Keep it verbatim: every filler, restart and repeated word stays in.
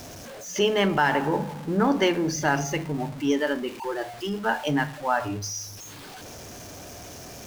Sin embargo, no debe usarse como piedra decorativa en acuarios.